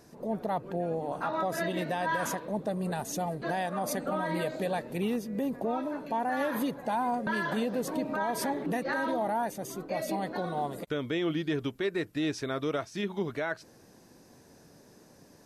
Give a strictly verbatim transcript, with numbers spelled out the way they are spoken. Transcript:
contrapor a possibilidade dessa contaminação da nossa economia pela crise, bem como para evitar medidas que possam deteriorar essa situação econômica. Também o líder do P D T, senador Assir Gurgás,